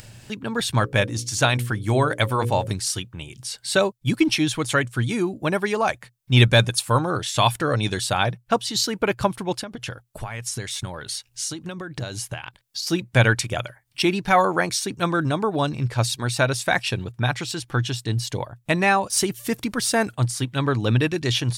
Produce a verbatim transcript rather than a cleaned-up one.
Sleep Number Smart Bed is designed for your ever-evolving sleep needs, so you can choose what's right for you whenever you like. Need a bed that's firmer or softer on either side? Helps you sleep at a comfortable temperature. Quiets their snores. Sleep Number does that. Sleep better together. J D Power ranks Sleep Number number one in customer satisfaction with mattresses purchased in-store. And now, save fifty percent on Sleep Number limited edition